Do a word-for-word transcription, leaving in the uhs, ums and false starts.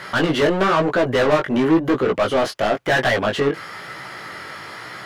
आनी जेन्ना आमकां देवाक निवेद्द करपाचो आसता त्या टायमाचेर